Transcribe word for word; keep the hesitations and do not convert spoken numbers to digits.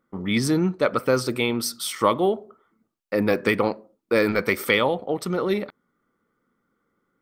reason that Bethesda games struggle and that they don't and that they fail ultimately.